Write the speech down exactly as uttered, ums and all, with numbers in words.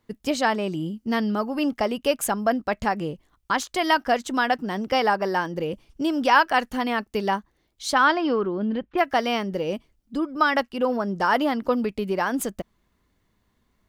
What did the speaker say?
ನೃತ್ಯ ಶಾಲೆಲಿ ನನ್ ಮಗುವಿನ್ ಕಲಿಕೆಗ್ ಸಂಬಂಧಪಟ್ಟ್‌ಹಾಗೆ ಅಷ್ಟೆಲ್ಲ ಖರ್ಚ್ ಮಾಡಕ್ ನನ್ಕೈಲಾಗಲ್ಲ ಅಂದ್ರೆ ನಿಮ್ಗ್‌ಯಾಕ್ ಅರ್ಥನೇ ಆಗ್ತಿಲ್ಲ?! ಶಾಲೆಯೋರು ನೃತ್ಯ ಕಲೆ ಅಂದ್ರೆ ದುಡ್ಡ್ ಮಾಡಕ್ಕಿರೋ ಒಂದ್ ದಾರಿ ಅನ್ಕೊಂಡ್ಬಿಟಿದೀರ ಅನ್ಸತ್ತೆ.